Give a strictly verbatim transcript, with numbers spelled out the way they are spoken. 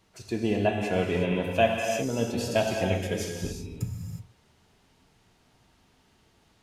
to the electrode in an effect similar to static electricity.